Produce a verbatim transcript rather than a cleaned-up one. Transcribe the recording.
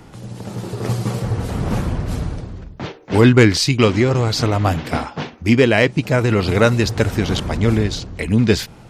Vuelve el siglo de oro a Salamanca. Vive la épica de los grandes tercios españoles en un desfile.